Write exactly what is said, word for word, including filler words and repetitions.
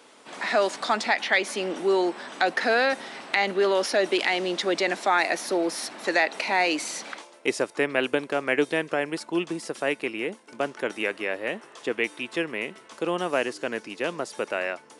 Health contact tracing will occur, and we'll also be aiming to identify a source for that case. इस हफ्ते Melbourne का मेडोग्लेन primary school भी सफाई के लिए बंद कर दिया गया है, जब एक टीचर में कोरोना वायरस का नतीजा मस्बत आया।